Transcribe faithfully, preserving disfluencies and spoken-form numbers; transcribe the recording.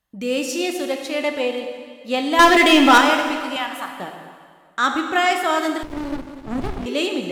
ദേശീയ സുരക്ഷയുടെ പേരിൽ എല്ലാവരുടെയും വായടപ്പിക്കുകയാണ് സർക്കാർ. അഭിപ്രായ സ്വാതന്ത്ര്യത്തിന് ഒരു വിലയുമില്ല.